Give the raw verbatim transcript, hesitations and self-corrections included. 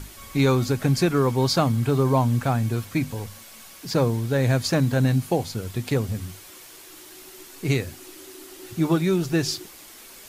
He owes a considerable sum to the wrong kind of people, so they have sent an enforcer to kill him. Here, you will use this